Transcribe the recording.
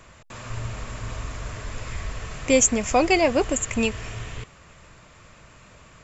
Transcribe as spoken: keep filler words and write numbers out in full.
песня фогеля выпускник